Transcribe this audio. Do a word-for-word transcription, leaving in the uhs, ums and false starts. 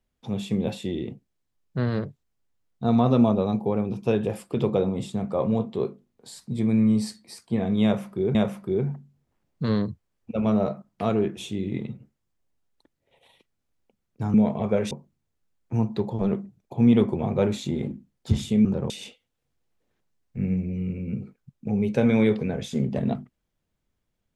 楽しみだし、うん。あ、まだまだなんか俺も、例えばじゃあ服とかでもいいし、なんかもっとす自分に好き好きな似合う服、似合う服、うん。まだまだあるし、何も上がるし、もっとこのコミュ力も上がるし、自信もだろうし、うーん、もう見た目も良くなるし、みたいな。